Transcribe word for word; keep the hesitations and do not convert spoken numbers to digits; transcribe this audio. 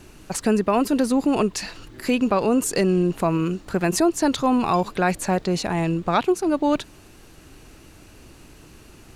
Das können Sie bei uns untersuchen und kriegen bei uns in, vom Präventionszentrum auch gleichzeitig ein Beratungsangebot.